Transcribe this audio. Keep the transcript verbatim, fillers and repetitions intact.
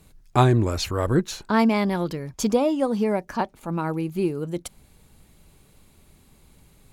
I'm Les Roberts. I'm Ann Elder. Today you'll hear a cut from our review of the